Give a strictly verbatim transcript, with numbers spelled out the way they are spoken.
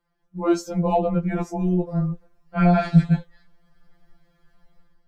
Worse than Bald and the Beautiful. Uh,